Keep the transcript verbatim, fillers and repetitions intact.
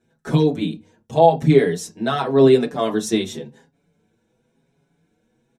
Kobe. Paul Pierce, not really in the conversation.